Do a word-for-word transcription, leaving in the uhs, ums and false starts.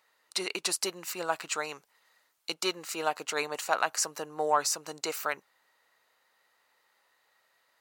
It just didn't feel like a dream. It didn't feel like a dream. It felt like something more, something different.